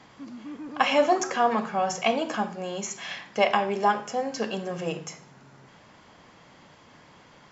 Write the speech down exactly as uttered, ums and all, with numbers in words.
I haven't come across any companies that are reluctant to innovate